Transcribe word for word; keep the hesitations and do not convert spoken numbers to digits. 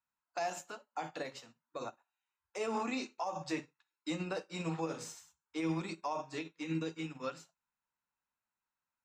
काय असतं? अट्रॅक्शन. बघा, every object in the inverse every object in the inverse